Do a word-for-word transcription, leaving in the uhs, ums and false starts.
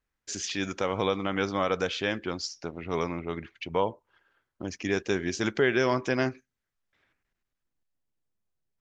assistido, tava rolando na mesma hora da Champions, tava rolando um jogo de futebol, mas queria ter visto. Ele perdeu ontem, né?